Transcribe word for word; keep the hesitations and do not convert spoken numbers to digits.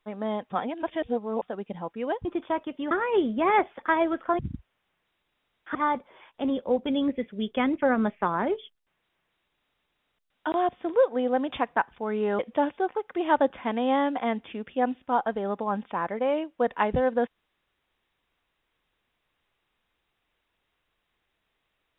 appointment. Calling in such as the rules that we could help you with. To check if you. Hi, yes, I was calling. Had any openings this weekend for a massage? Oh, absolutely. Let me check that for you. It does look like we have a ten a.m. and two p.m. spot available on Saturday. Would either of those